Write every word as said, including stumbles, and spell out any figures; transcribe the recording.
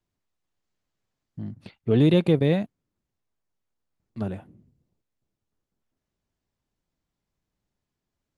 Mm. Yo le diría que B, dale.